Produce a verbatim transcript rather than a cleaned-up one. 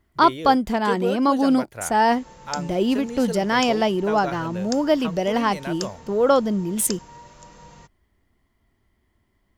ಅಪ್ಪಂಥರ ನೇಮಗೂನು sir, ದಯ್ವಿಟ್ಟು ಜನ ಎಲ್ಲ ಇರುವಾಗ ಮೂಗಲ್ಲಿ ಬೆರಳ್ ಹಾಕಿ ತೋಡೋದನ್ ನಿಲ್ಸಿ.